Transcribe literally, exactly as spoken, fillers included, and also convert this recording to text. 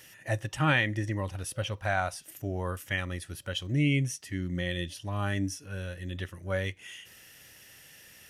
At the time, Disney World had a special pass for families with special needs to manage lines uh, in a different way.